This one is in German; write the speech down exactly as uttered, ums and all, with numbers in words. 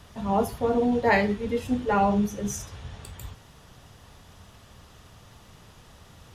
Herausforderung deines jüdischen Glaubens ist.